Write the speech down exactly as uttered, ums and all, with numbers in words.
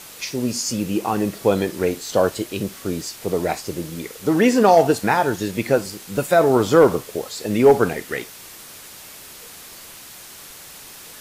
actually see the unemployment rate start to increase for the rest of the year. The reason all of this matters is because the Federal Reserve, of course, and the overnight rate.